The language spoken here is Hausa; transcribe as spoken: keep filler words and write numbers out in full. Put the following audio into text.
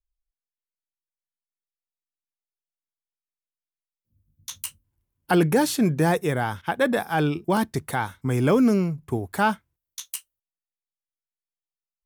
Algashin da'ira haɗe da alwatika mai launin toka.